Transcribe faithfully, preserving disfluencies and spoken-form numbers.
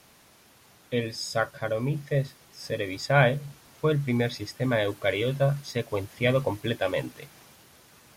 El Saccharomyces cerevisiae fue el primer sistema eucariota secuenciado completamente.